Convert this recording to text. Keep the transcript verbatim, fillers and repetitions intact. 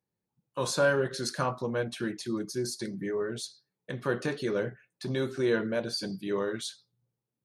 OsiriX is complementary to existing viewers, in particular to nuclear medicine viewers.